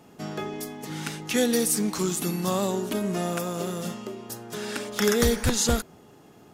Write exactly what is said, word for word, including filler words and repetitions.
Келесің көздің алдына, екі жақ